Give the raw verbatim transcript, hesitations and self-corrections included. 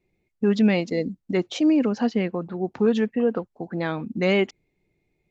요즘에 이제 내 취미로 사실 이거 누구 보여줄 필요도 없고 그냥 내